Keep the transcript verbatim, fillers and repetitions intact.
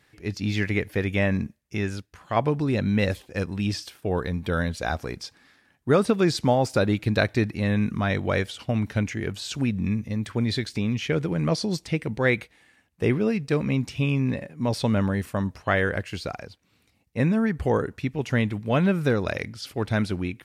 it's easier to get fit again is probably a myth, at least for endurance athletes. Relatively small study conducted in my wife's home country of Sweden in twenty sixteen showed that when muscles take a break, they really don't maintain muscle memory from prior exercise. In the report, people trained one of their legs four times a week